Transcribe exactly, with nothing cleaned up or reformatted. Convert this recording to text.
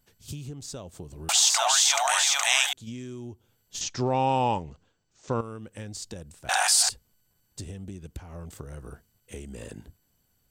He himself will restore you strong, firm, and steadfast. To him be the power and forever. Amen.